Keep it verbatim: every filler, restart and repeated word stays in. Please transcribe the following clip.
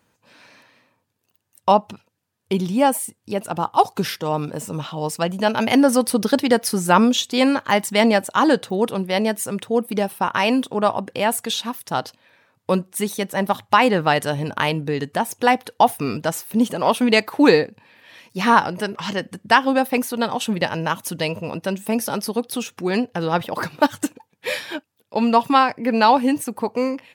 Ob Elias jetzt aber auch gestorben ist im Haus, weil die dann am Ende so zu dritt wieder zusammenstehen, als wären jetzt alle tot und wären jetzt im Tod wieder vereint, oder ob er es geschafft hat und sich jetzt einfach beide weiterhin einbildet. Das bleibt offen. Das finde ich dann auch schon wieder cool. Ja, und dann oh, darüber fängst du dann auch schon wieder an nachzudenken und dann fängst du an zurückzuspulen, also habe ich auch gemacht, um nochmal genau hinzugucken,